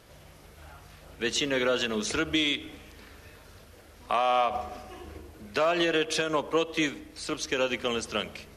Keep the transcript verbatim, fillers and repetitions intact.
većine građana u Srbiji, a dalje rečeno protiv Srpske radikalne stranke.